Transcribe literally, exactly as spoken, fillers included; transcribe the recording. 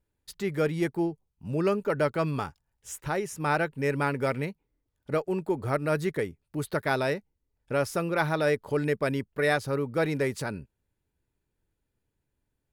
पुष्टि गरिएको मुलङ्कडकममा स्थायी स्मारक निर्माण गर्ने र उनको घर नजिकै पुस्तकालय र सङ्ग्रहालय खोल्ने पनि प्रयासहरू गरिँदैछन्।